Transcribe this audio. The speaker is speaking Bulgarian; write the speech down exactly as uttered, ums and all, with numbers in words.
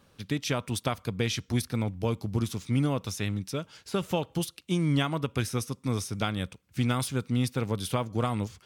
чиято оставка беше поискана от Бойко Борисов миналата седмица, са в отпуск и няма да присъстват на заседанието. Финансовият министър Владислав Горанов